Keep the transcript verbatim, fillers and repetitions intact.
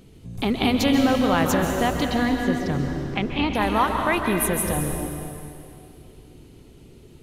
An engine immobilizer theft deterrent system. An anti-lock braking system.